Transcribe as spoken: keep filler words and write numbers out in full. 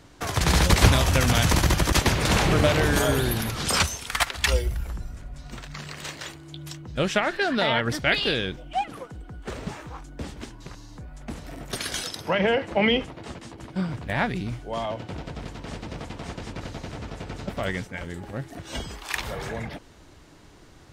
No, never mind. We're better. No shotgun though. I respect it. Right here on me. Navi. Wow. I fought against Navi before.